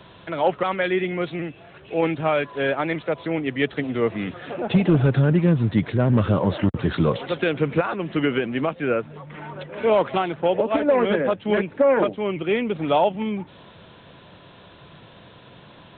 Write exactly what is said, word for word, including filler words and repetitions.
Aufgaben erledigen müssen und halt äh, an den Stationen ihr Bier trinken dürfen. Titelverteidiger sind die Klarmacher aus Ludwigslust. Was habt ihr denn für einen Plan, um zu gewinnen? Wie macht ihr das? Ja, kleine Vorbereitung, okay, ein paar Touren, paar Touren drehen, ein bisschen laufen.